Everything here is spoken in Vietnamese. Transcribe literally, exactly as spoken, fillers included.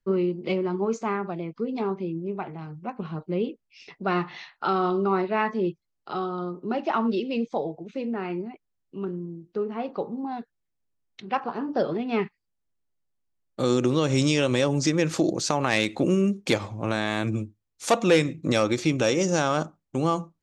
người đều là ngôi sao và đều cưới nhau thì như vậy là rất là hợp lý. Và ờ, ngoài ra thì ờ, mấy cái ông diễn viên phụ của phim này ấy, mình tôi thấy cũng ờ, rất là ấn tượng đấy nha. Ừ đúng rồi, hình như là mấy ông diễn viên phụ sau này cũng kiểu là phất lên nhờ cái phim đấy hay sao á, đúng không?